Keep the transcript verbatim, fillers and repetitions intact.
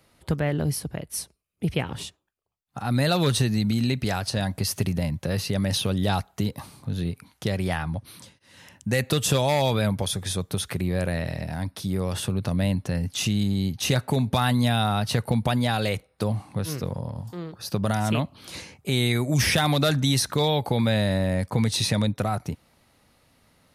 Molto bello questo pezzo, mi piace. A me la voce di Billy piace anche stridente, eh? Si è messo agli atti, così chiariamo. Detto ciò, beh, non posso che sottoscrivere anch'io assolutamente. Ci, ci accompagna ci accompagna a letto questo, mm. Mm. questo brano, sì. E usciamo dal disco come, come ci siamo entrati.